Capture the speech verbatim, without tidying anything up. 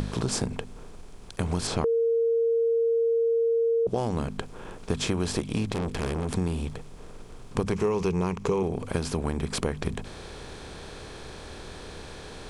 listened and was sorry. Walnut that she was the eating time of need. But the girl did not go as the wind expected.